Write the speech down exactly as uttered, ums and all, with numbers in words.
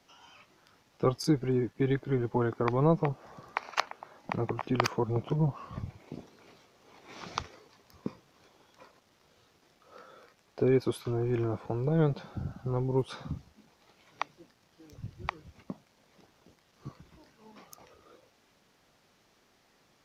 Торцы перекрыли поликарбонатом, накрутили фурнитуру. Торец установили на фундамент, на брус.